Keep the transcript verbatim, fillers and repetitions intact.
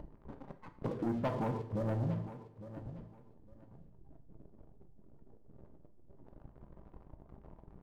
Os pacotes, né?